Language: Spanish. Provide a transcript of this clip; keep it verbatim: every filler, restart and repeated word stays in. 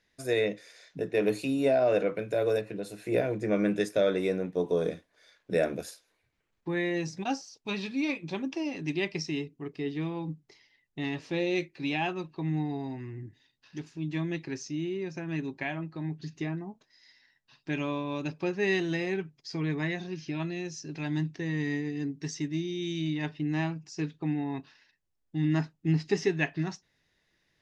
de, de teología o de repente algo de filosofía. Últimamente he estado leyendo un poco de, de ambas. Pues más, pues yo diría, realmente diría que sí, porque yo eh, fui criado como, yo fui, yo me crecí, o sea, me educaron como cristiano, pero después de leer sobre varias religiones, realmente decidí al final ser como una, una especie de agnóstico